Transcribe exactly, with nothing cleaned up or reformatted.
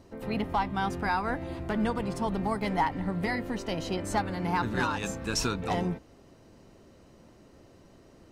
Three to five miles per hour, but nobody told the Morgan that. In her very first day, she hit seven and a half knots. Really, that's a, and